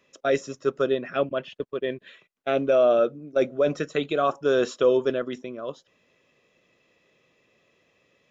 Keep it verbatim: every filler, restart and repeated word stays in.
spices to put in, how much to put in, and uh, like when to take it off the stove and everything else.